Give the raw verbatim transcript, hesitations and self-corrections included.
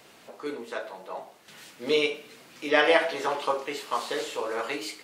que nous attendons, mais il alerte les entreprises françaises sur le risque